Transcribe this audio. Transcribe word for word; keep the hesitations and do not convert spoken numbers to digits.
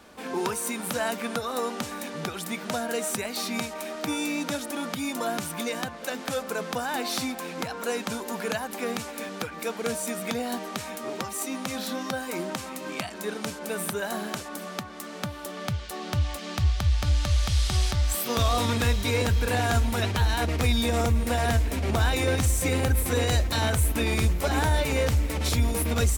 Осень за окном, дождик моросящий, ты идешь другим, а взгляд такой пропащий. Я пройду украдкой, только бросив взгляд, вовсе не желаю я вернуть назад. Словно ветром опыленно, мое сердце остывает, чувство